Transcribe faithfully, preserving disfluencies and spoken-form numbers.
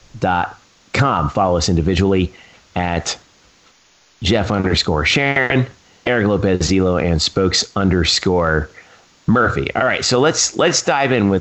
dot com. Follow us individually at Jeff underscore Sharon, Eric Lopez Zelo, and Spokes underscore Murphy. All right, so let's let's dive in with